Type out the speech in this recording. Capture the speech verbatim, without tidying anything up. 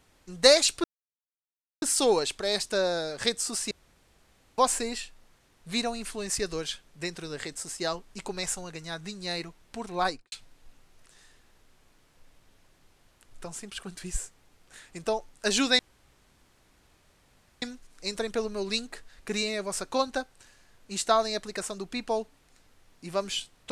dez pessoas para esta rede social, vocês viram influenciadores dentro da rede social e começam a ganhar dinheiro por likes. Tão simples quanto isso. Então ajudem-me, entrem pelo meu link, criem a vossa conta, instalem a aplicação do People e vamos